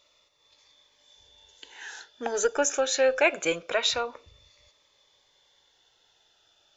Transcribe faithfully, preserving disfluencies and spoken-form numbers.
музыку слушаю, как день прошел.